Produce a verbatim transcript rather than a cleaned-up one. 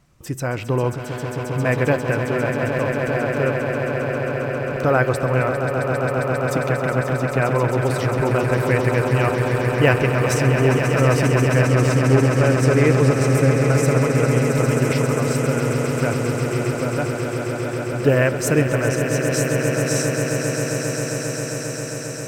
Cicás dolog, meg rettentően találkoztam olyan cikkekkel, meg cikkekkel, valahol hosszasan próbálták fejtegetni a játéknak a szimbóliáját, a szimbóliáját, a szimbóliáját rendszerét, hozzáteszem szerintem messze nem annyira mélyít, amennyire sokan azt feltudni vele. De szerintem ez